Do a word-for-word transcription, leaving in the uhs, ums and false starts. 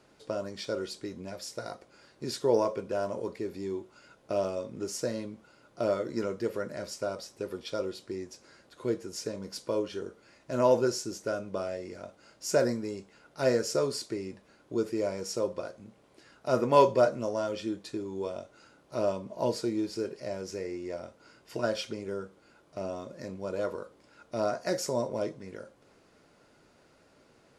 corresponding shutter speed and f-stop. You scroll up and down, it will give you uh, the same, uh, you know, different f-stops, different shutter speeds to equate to the same exposure. And all this is done by uh, setting the I S O speed with the I S O button. Uh, the mode button allows you to uh, um, also use it as a uh, flash meter uh, and whatever. Uh, excellent light meter.